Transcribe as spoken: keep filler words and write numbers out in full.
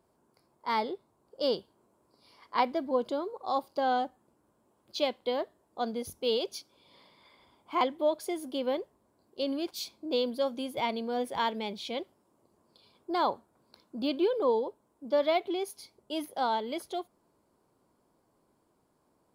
L A. At the bottom of the chapter on this page, help box is given in which names of these animals are mentioned. Now, did you know the red list is a list of